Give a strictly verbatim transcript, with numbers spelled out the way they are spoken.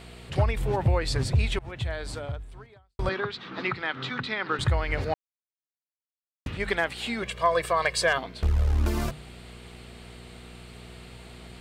twenty-four voices, each of which has uh, three oscillators, and you can have two timbres going at once. You can have huge polyphonic sounds.